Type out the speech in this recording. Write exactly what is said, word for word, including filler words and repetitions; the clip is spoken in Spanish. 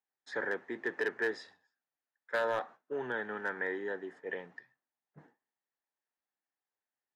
Se repite tres veces, cada una en una medida diferente.